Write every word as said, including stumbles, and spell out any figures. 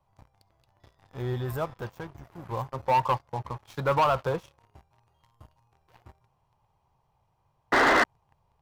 Et les herbes, t'as check du coup ou pas? Non, pas encore, pas encore. Je fais d'abord la pêche.